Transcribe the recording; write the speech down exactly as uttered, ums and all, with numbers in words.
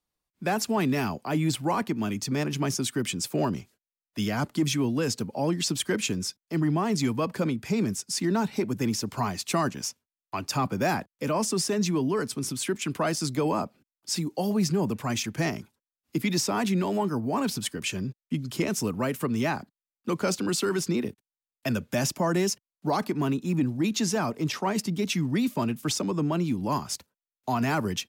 That's why now I use Rocket Money to manage my subscriptions for me. The app gives you a list of all your subscriptions and reminds you of upcoming payments so you're not hit with any surprise charges. On top of that, it also sends you alerts when subscription prices go up, so you always know the price you're paying. If you decide you no longer want a subscription, you can cancel it right from the app. No customer service needed. And the best part is, Rocket Money even reaches out and tries to get you refunded for some of the money you lost. On average,